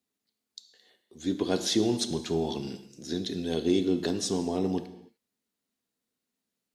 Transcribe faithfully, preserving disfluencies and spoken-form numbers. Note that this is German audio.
Vibrationsmotoren sind in der Regel ganz normale Motoren.